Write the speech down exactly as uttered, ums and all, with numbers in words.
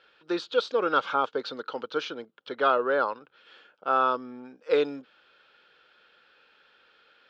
There's just not enough halfbacks in the competition to go around. Um, and